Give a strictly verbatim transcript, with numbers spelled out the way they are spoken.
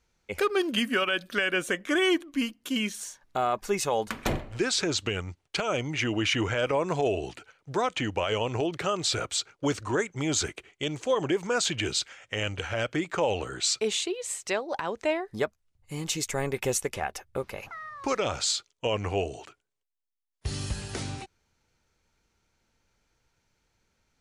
Come and give your Aunt Gladys a great big kiss. Uh, please hold. This has been Times You Wish You Had on Hold, brought to you by On Hold Concepts, with great music, informative messages, and happy callers. Is she still out there? Yep, and she's trying to kiss the cat. Okay. Put us on hold.